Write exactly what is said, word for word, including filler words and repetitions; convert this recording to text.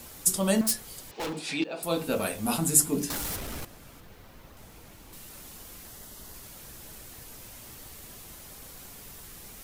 Instrument und viel Erfolg dabei. Machen Sie es gut.